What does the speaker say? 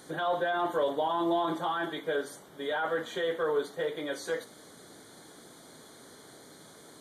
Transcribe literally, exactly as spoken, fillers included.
Held down for a long, long time because the average shaper was taking a six